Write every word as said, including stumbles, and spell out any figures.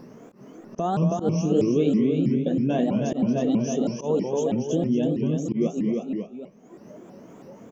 八这是位于日本奈良县奈良市高野山真言寺院。